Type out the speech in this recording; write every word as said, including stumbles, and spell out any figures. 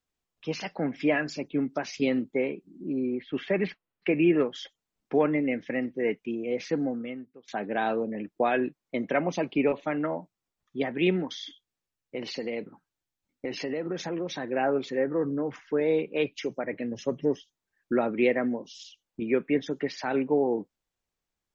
que es la confianza que un paciente y sus seres queridos ponen enfrente de ti, ese momento sagrado en el cual entramos al quirófano y abrimos el cerebro. El cerebro es algo sagrado, el cerebro no fue hecho para que nosotros lo abriéramos. Y yo pienso que es algo